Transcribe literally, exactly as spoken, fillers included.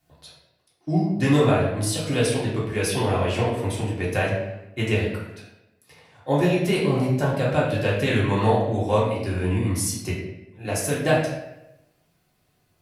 ou des nomades, une circulation des populations dans la région en fonction du bétail et des récoltes. En vérité, on est incapable de dater le moment où Rome est devenue une cité. La seule date